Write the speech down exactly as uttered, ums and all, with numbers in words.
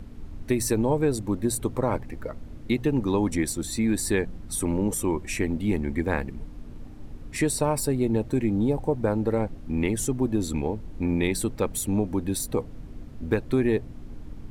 Tai senovės budistų praktika, itin glaudžiai susijusi su mūsų šiandieniu gyvenimu. Ši sąsaja neturi nieko bendra nei su budizmu, nei su tapsmu budistu, bet turi